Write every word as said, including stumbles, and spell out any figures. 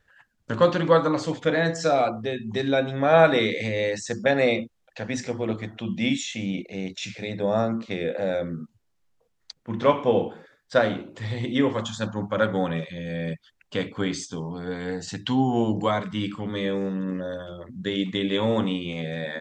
Per quanto riguarda la sofferenza de- dell'animale, eh, sebbene capisca quello che tu dici e ci credo anche, ehm, purtroppo, sai, io faccio sempre un paragone, eh, che è questo. Eh, se tu guardi come un, eh, dei, dei leoni, eh,